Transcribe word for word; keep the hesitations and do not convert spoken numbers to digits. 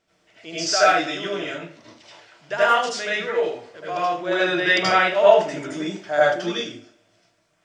inside the Union, doubts may grow about whether they might ultimately have to leave.